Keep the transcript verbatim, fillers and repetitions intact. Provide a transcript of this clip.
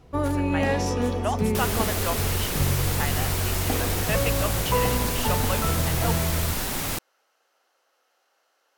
For males, not stuck on a dog fishing container, this is the perfect opportunity to shop local and help